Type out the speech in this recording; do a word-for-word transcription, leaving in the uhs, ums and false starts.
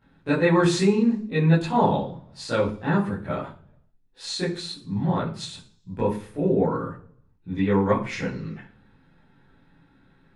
that they were seen in Natal, South Africa, six months before the eruption.